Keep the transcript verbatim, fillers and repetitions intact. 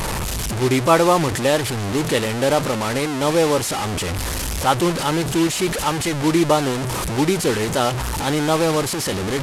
गुढीपाडवा म्हटल्यार हिंदू कॅलेंडरा प्रमाणें नवें वर्स आमचें. तातूंत आमी तुळशीक आमचे गुडी बांदून गुडी चडयता आनी नवें वर्स सेलेब्रेट